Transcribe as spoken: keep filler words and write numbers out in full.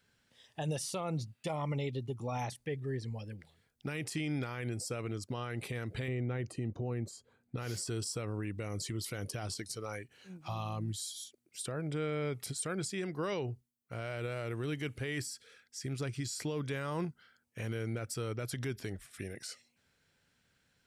And the Suns dominated the glass. Big reason why they won. nineteen, nine, and seven is mine. Campaign, nineteen points, nine assists, seven rebounds. He was fantastic tonight. Mm-hmm. Um, starting to, to starting to see him grow at a, at a really good pace. Seems like he's slowed down, and then that's a that's a good thing for Phoenix.